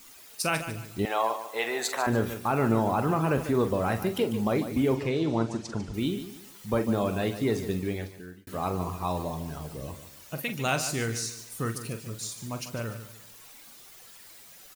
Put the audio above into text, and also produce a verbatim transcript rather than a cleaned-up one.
Exactly. You know, it is kind of, I don't know. I don't know how to feel about it. I think it might be okay once it's complete. But no, Nike has been doing a thirty for I don't know how long now, bro. I think last year's first kit looks much better.